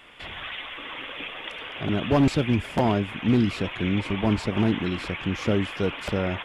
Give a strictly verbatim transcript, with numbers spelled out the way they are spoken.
And that one seventy-five milliseconds or one seventy-eight milliseconds shows that uh,